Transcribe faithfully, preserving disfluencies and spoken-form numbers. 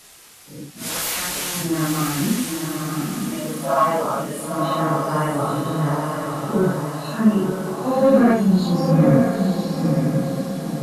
in our minds, make a dialogue, this internal dialogue, with honey, all the recognitions in